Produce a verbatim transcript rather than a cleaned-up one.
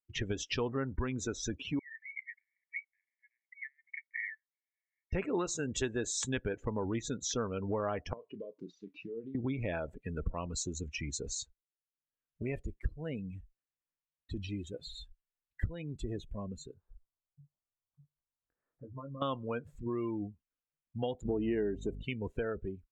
each of his children brings a secure. Take a listen to this snippet from a recent sermon where I talked about the security we have in the promises of Jesus. We have to cling to Jesus, cling to his promises. As my mom went through multiple years of chemotherapy,